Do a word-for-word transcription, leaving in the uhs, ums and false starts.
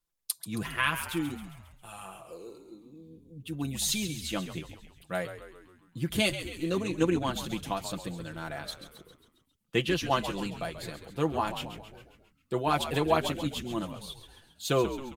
you have to, uh, when you see these young people, right? You can't, nobody, nobody wants to be taught something when they're not asking for it. They just want you to lead by example. They're watching you. They're watching, they're watching each one of us. So